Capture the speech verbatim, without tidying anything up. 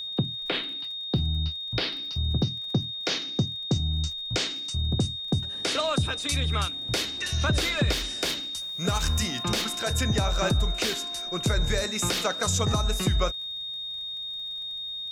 Los, verzieh dich, Mann! Verzieh dich! Nachti, du bist dreizehn Jahre alt und kiffst. Und wenn wir ehrlich sind, sagt das schon alles über